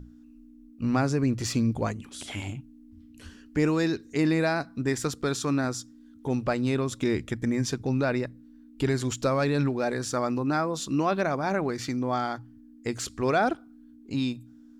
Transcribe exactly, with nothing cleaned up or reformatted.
más de veinticinco años. ¿Qué? Pero él, él era de esas personas, compañeros que, que tenía en secundaria, que les gustaba ir a lugares abandonados, no a grabar, güey, sino a explorar y